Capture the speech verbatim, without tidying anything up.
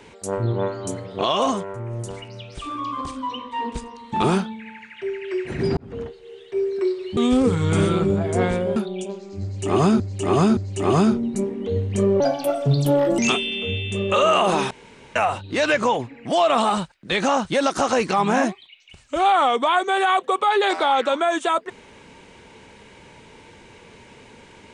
Aa? Ha? Ha? Ha? Ha? ये देखो वो रहा, देखा? ये लखा का ही काम है। हाँ, भाई मैंने आपको पहले कहा था मैं इसे